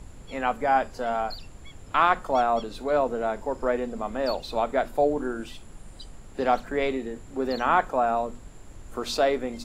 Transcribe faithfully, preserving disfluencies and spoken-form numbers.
and I've got uh, iCloud as well that I incorporate into my mail. So I've got folders that I've created within iCloud for saving